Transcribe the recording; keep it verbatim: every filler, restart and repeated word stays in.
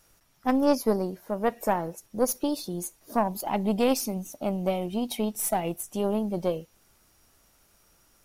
Unusually for reptiles, this species forms aggregations in their retreat sites during the day.